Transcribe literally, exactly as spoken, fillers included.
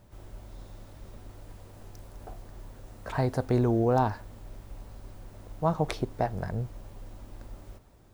ใครจะไปรู้ล่ะว่าเขาคิดแบบนั้น